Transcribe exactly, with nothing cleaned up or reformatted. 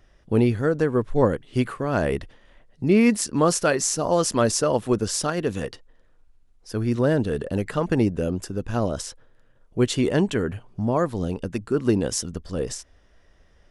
When he heard their report, he cried, "Needs must I solace myself with the sight of it." So he landed and accompanied them to the palace, which he entered, marveling at the goodliness of the place.